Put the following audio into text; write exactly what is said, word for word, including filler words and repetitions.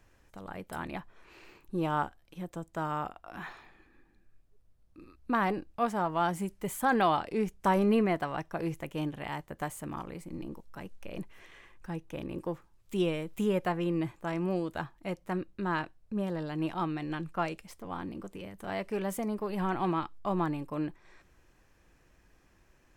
laitaan. Ja, ja, ja tota, mä en osaa vaan sitten sanoa yht, tai nimetä vaikka yhtä genreä, että tässä mä olisin niin kuin kaikkein, kaikkein niin kuin tie, tietävin tai muuta. Että mä mielelläni ammennan kaikesta vaan niin kuin tietoa. Ja kyllä se niin kuin ihan oma, oma niin kuin